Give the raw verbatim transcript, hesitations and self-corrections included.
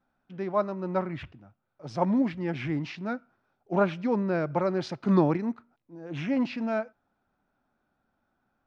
Ивановна Нарышкина. Замужняя женщина, урожденная баронесса Кноринг, женщина